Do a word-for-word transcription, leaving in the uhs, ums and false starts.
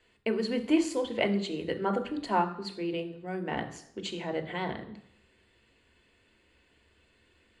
It was with this sort of energy that Mother Plutarque was reading the romance which she had in hand.